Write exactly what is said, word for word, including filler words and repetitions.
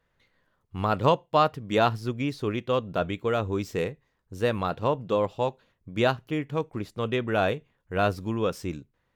মাধৱপাঠ ব্যাসযোগী চৰিতত দাবী কৰা হৈছে যে মাধৱ দৰ্শক ব্যাসতীৰ্থ কৃষ্ণদেৱ ৰায় ৰাজগুৰু আছিল